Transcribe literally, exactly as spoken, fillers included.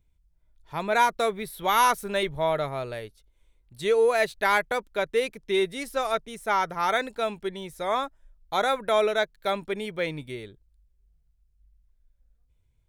हमरा तँ विश्वास नहि भऽ रहल अछि जे ओ स्टार्टअप कतेक तेजीसँ अति साधारण कम्पनीसँ अरब डॉलरक कम्पनी बनि गेल।